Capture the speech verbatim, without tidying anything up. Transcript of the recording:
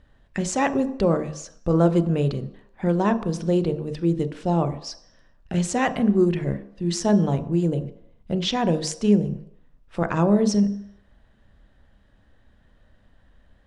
I sat with Doris, beloved maiden, her lap was laden with wreathed flowers. I sat and wooed her, through sunlight wheeling, and shadows stealing, for hours and